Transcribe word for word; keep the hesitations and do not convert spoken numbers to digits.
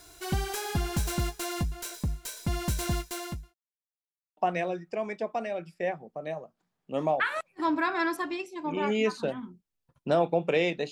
Panela, literalmente é uma panela de ferro, panela, normal. Ah, você comprou? Mas eu não sabia que você tinha comprado. Isso. Não, comprei, deixei